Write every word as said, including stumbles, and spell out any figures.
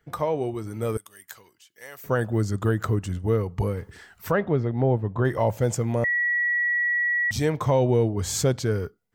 Caldwell was another great coach, and Frank was a great coach as well. But Frank was a more of a great offensive mind. Jim Caldwell was such a